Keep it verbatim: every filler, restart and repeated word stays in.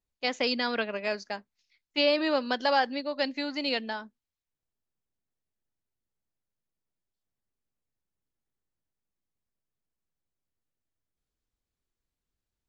क्या सही नाम रख रखा है उसका। सेम ही मतलब आदमी को कंफ्यूज ही नहीं करना।